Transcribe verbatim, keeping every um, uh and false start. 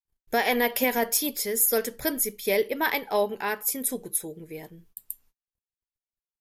Bei einer Keratitis sollte prinzipiell immer ein Augenarzt hinzugezogen werden.